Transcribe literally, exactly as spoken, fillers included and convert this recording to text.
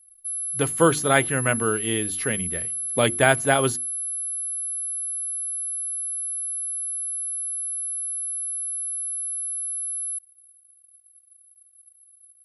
The first that I can remember is Training Day. Like, that's that was